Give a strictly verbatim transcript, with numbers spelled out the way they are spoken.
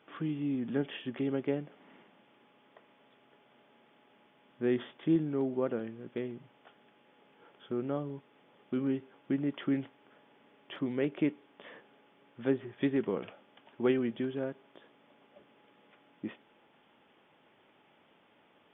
we launch the game again, there is still no water in the game. So now we will, we need to in, to make it vis visible. The way we do that is